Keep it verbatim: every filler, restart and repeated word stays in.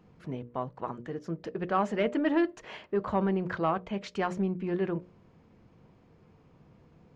auf Nepal gewandert. Und über das reden wir heute. Willkommen im Klartext, Jasmin Bühler und